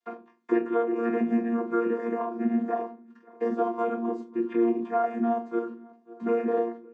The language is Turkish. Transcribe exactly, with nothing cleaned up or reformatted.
Tekrar izlediğini böyle yanmayacak. İnsanlarımız bütün kainatı böyle